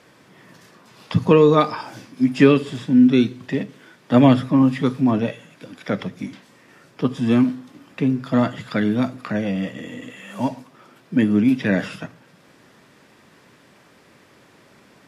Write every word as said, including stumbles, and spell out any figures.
ところが道を進んでいってダマスコの近くまで来たとき、突然天から光が彼を巡り照らした。